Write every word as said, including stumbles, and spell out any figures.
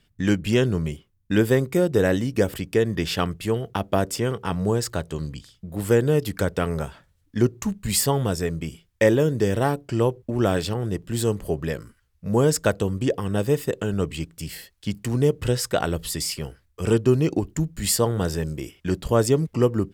Le bien nommé. Le vainqueur de la Ligue africaine des champions appartient à Moïse Katumbi, gouverneur du Katanga. Le tout-puissant Mazembe est l'un des rares clubs où l'argent n'est plus un problème. Moïse Katumbi en avait fait un objectif qui tournait presque à l'obsession. Redonner au tout-puissant Mazembe, le troisième club le